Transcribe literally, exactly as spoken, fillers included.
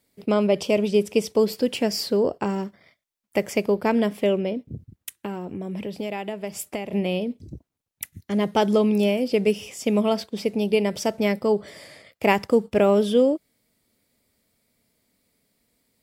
Mám večer vždycky spoustu času a tak se koukám na filmy a mám hrozně ráda westerny a napadlo mě, že bych si mohla zkusit někdy napsat nějakou krátkou prózu.